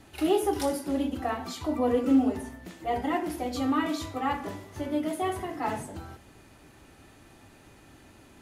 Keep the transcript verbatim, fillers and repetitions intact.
Cu ei să poți tu ridica și coborî de mulți, iar dragostea cea mare și curată să te găsească acasă.